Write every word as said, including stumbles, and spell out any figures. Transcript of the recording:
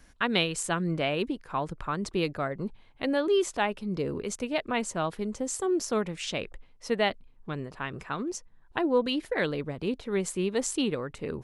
I may someday be called upon to be a garden, and the least I can do is to get myself into some sort of shape, so that, when the time comes, I will be fairly ready to receive a seed or two.